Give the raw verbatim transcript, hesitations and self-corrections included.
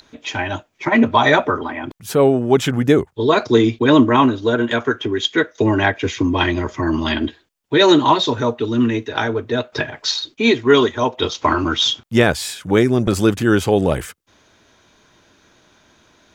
China, trying to buy up our land. So what should we do? Well, luckily, Wayland Brown has led an effort to restrict foreign actors from buying our farmland. Wayland also helped eliminate the Iowa death tax. He's really helped us farmers. Yes, Wayland has lived here his whole life.